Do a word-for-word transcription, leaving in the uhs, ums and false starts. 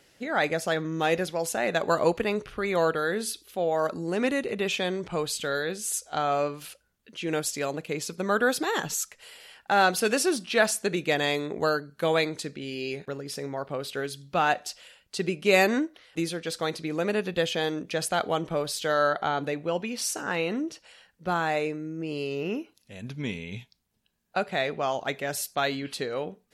Here, I guess I might as well say that we're opening pre-orders for limited edition posters of Juno Steel in the Case of the Murderous Mask. Um, so this is just the beginning. We're going to be releasing more posters, but to begin, these are just going to be limited edition, just that one poster. Um, they will be signed by me. And me. Okay, well, I guess by you too.